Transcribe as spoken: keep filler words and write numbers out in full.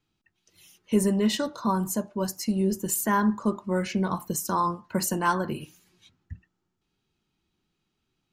His initial concept was to use the Sam Cooke version of the song "Personality".